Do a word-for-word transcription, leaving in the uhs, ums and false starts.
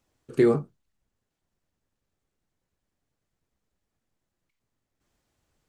Digo,